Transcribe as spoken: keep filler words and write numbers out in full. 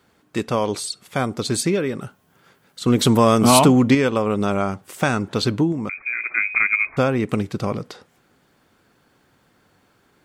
nittio-tals fantasy-serierna. Som liksom var en ja. stor del av den här fantasy-boomen i Sverige på nittiotalet.